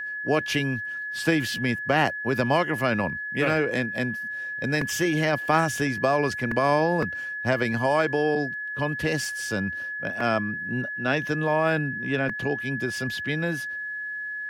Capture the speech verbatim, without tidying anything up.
watching Steve Smith bat with a microphone on, you right. know, and, and and then see how fast these bowlers can bowl and having high ball contests and um, Nathan Lyon, you know, talking to some spinners.